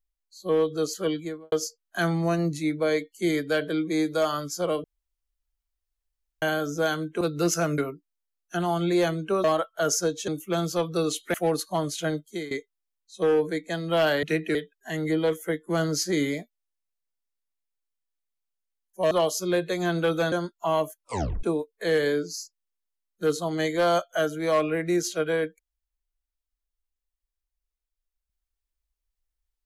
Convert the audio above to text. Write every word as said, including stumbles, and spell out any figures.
So this will give us m one g by k. That will be the answer of as m two with this amplitude, and only m two or as such influence of the spring force constant k. So we can write it angular frequency for oscillating under the rhythm of two is this omega, as we already studied,